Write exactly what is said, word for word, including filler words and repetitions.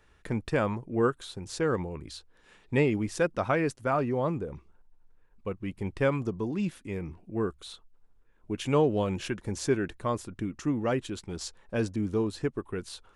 contemn works and ceremonies. Nay, we set the highest value on them. But we contemn the belief in works, which no one should consider to constitute true righteousness, as do those hypocrites